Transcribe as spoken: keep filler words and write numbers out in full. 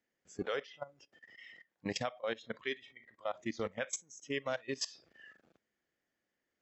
für Deutschland. Und ich habe euch eine Predigt mitgebracht, die so ein Herzensthema ist.